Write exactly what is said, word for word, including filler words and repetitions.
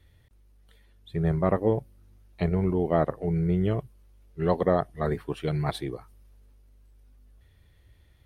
Sin embargo, en un lugar un niño logra la difusión masiva.